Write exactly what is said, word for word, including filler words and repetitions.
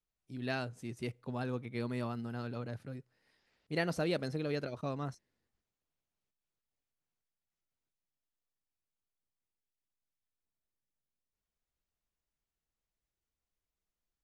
Y bla, sí, sí, es como algo que quedó medio abandonado en la obra de Freud. Mirá, no sabía, pensé que lo había trabajado más.